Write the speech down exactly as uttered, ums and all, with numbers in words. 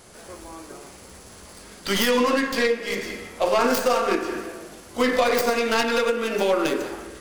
तो ये उन्होंने ट्रेन की थी, अफगानिस्तान में थे, कोई पाकिस्तानी नाइन इलेवन में इन्वॉल्व नहीं था।